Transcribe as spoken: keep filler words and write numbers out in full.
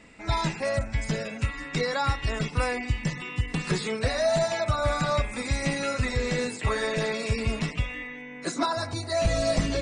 My head says, get out and play, 'cause you never feel this way. It's my lucky day.